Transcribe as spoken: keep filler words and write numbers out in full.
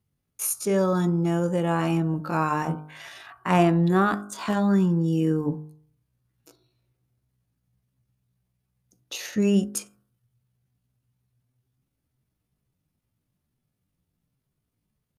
still and know that I am God. I am not telling you treat